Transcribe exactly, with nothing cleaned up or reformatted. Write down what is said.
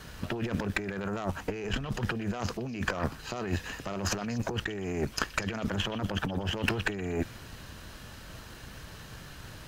tuya, porque de verdad eh, es una oportunidad única, ¿sabes? Para los flamencos que, que haya una persona pues como vosotros que